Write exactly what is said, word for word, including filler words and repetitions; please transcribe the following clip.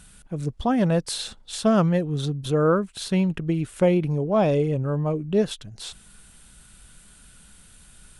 Of the planets, some, it was observed, seemed to be fading away in remote distance.